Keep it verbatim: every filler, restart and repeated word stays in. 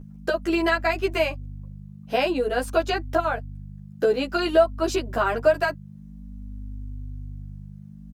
तकली ना काय कितें? हें युनेस्कोचें थळ, तरीकय लोक कशी घाण करतात.